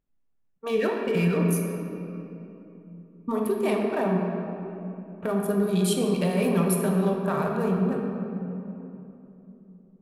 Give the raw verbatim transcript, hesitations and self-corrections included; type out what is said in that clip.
Meu Deus, muito tempo para para um sanduíche, é, e não estando lotado ainda.